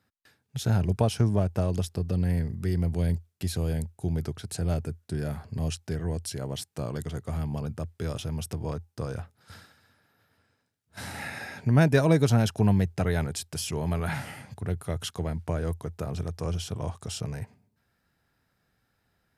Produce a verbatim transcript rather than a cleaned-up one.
No sehän lupasi hyvää, että oltaisiin tota niin, viime vuoden kisojen kummitukset selätetty ja noustiin Ruotsia vastaan. Oliko se kahden maalin tappioasemasta voittoa ja no mä en tiedä, oliko se edes kunnon mittaria nyt sitten Suomelle, kun ne kaksi kovempaa joukkuetta on siellä toisessa lohkossa, niin